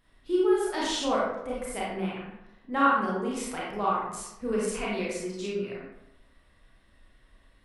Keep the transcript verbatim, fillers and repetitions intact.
He was a short, thick-set man, not in the least like Lawrence, who was ten years his junior.